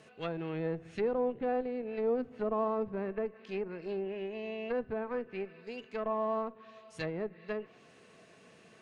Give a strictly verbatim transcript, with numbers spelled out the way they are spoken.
ونيسرك لليسرى فذكر إن نفعت الذكرى سيذكر